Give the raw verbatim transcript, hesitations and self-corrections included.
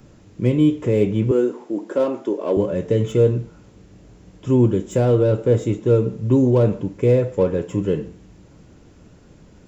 many caregiver who come to our attention through the child welfare system do want to care for their children